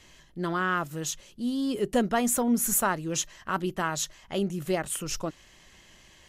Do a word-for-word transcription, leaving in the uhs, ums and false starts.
Não há aves e também são necessários habitats em diversos contextos.